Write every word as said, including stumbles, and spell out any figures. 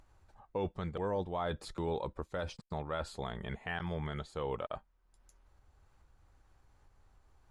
opened the Worldwide School of Professional Wrestling in Hamel, Minnesota.